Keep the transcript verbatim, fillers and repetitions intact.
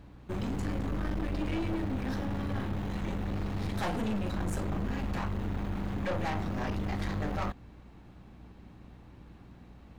ดีใจมากๆเลยที่ได้ยินอย่างนี้ค่ะขอให้คุณมีความสุขมากๆกับโรงแรมของเราอีกนะคะแล้วก็